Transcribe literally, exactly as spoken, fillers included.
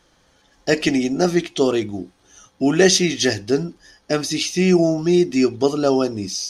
Akken yenna Victor Hugo: ulac iǧehden am tikti iwumi i d-yewweḍ lawan-is.